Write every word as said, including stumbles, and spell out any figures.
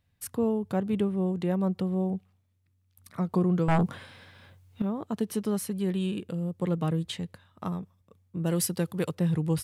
karbidovou, diamantovou a korundovou. Jo? A teď se to zase dělí uh, podle barviček a berou se to jakoby o té hrubosti.